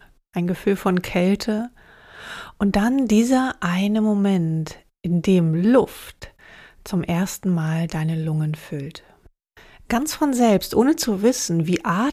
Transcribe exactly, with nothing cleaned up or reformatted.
ein Gefühl von Kälte und dann dieser eine Moment, in dem Luft zum ersten Mal deine Lungen füllt. Ganz von selbst, ohne zu wissen, wie atmen